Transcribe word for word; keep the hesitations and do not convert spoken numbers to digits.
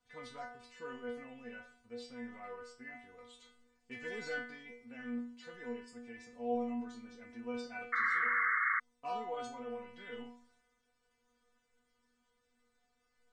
comes back with true if and only if this thing evaluates the empty list. If it is empty, then trivially it's the case that all the numbers in this empty list add up to zero. Otherwise, what I want to do